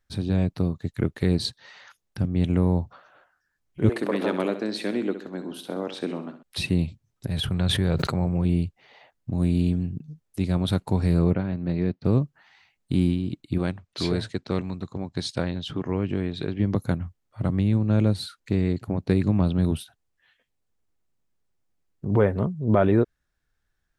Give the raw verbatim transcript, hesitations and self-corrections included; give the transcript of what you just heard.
más allá de todo, que creo que es también lo, lo Lo que me llama la importante. atención y lo que me gusta de Barcelona. Sí, es una ciudad como muy, muy, mm, digamos, acogedora en medio de todo. Y, y bueno, tú Sí. ves que todo el mundo como que está en su rollo y es, es bien bacano. Para mí, una de las que, como te digo, más me gusta. Bueno, válido.